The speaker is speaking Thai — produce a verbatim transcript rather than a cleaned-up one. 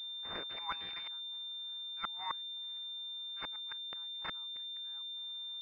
สืบพิมพ์วันนี้หรือยังรู้ไหมเรื่องนั้นกลายเป็นข่าวใหญ่ไปแล้ว